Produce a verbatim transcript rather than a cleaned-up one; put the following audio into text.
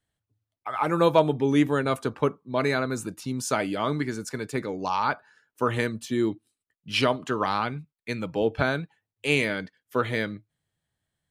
I don't know if I'm a believer enough to put money on him as the team Cy Young, because it's going to take a lot for him to jump Duran in the bullpen and for him